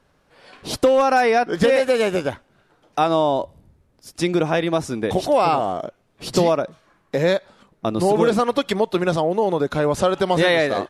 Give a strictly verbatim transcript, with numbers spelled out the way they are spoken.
人笑いやってじゃじゃじゃじゃじゃあのジングル入りますんで、ここは人笑いえあのノーブレさんの時もっと皆さんおのおので会話されてませんでした？いやいや